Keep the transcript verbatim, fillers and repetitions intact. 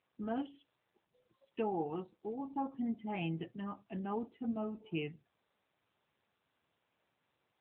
Most stores also contained an automotive